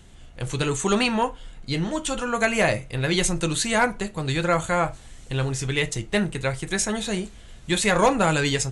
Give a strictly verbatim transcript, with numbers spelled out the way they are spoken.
En Futaleufú fue lo mismo, y en muchas otras localidades. En la Villa Santa Lucía antes, cuando yo trabajaba en la municipalidad de Chaitén, que trabajé tres años ahí, yo hacía rondas a la Villa Santa